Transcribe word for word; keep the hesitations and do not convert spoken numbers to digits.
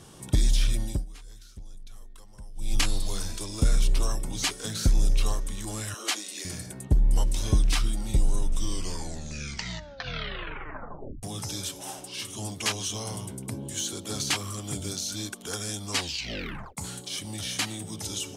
Bitch hit me with excellent talk, got my wiener wet. The last drop was an excellent drop, but you ain't heard it yet. My plug treat me real good, I don't need it. What this? She gon' doze off. You said that's a hundred, that's it, that ain't no. Shimmy, shimmy with this.